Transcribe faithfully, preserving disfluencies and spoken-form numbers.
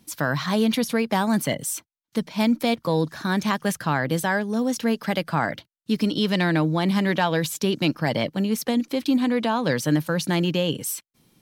for high interest rate balances. The PenFed Gold Contactless Card is our lowest rate credit card. You can even earn a one hundred dollars statement credit when you spend fifteen hundred dollars in the first ninety days.